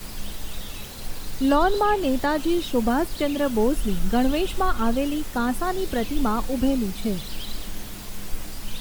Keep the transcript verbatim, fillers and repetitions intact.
લોનમાં નેતાજી સુભાષચંદ્ર બોઝની ગણવેશમાં આવેલી કાંસાની પ્રતિમા ઊભેલી છે.